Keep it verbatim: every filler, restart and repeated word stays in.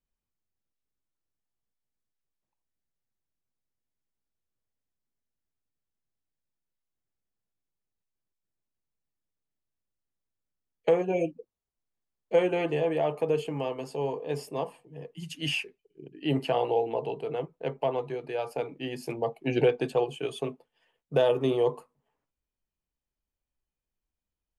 Öyle, öyle. Öyle, öyle ya. Bir arkadaşım var mesela, o esnaf. E, Hiç iş e, imkanı olmadı o dönem. Hep bana diyordu ya, sen iyisin bak, ücretli çalışıyorsun. Derdin yok.